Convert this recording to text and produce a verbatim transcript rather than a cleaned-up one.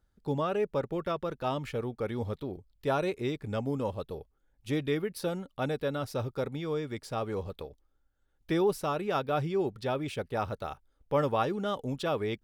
કુમારે પરપોટા પર કામ શરૂ કર્યું હતું ત્યારે એક નમૂનો હતો, જે ડેવિડસન અને તેના સહકર્મીઓએ વિકસાવ્યો હતો. તેઓ સારી આગાહીઓ ઉપજાવી શક્યા હતા, પણ વાયુના ઊંચા વેગ